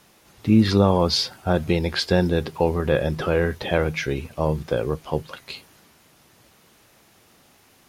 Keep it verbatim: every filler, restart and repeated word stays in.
These laws had been extended over the entire territory of the republic.